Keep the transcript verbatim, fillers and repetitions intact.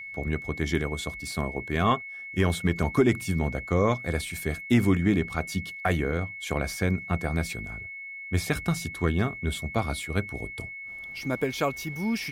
pour mieux protéger les ressortissants européens, et en se mettant collectivement d'accord, elle a su faire évoluer les pratiques ailleurs, sur la scène internationale. Mais certains citoyens ne sont pas rassurés pour autant. Je m'appelle Charles Thibault, je suis